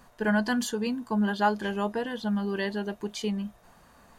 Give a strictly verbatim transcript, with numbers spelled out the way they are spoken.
però no tan sovint com les altres òperes de maduresa de Puccini.